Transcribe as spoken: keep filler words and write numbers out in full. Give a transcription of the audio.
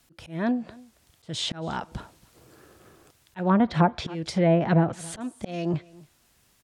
you can to show up. I want to talk to you today about something